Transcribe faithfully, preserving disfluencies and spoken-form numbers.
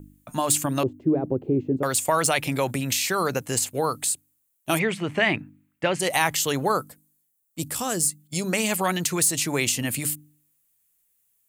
most from those two applications are, as far as I can go, being sure that this works. Now, here's the thing. Does it actually work? Because you may have run into a situation if you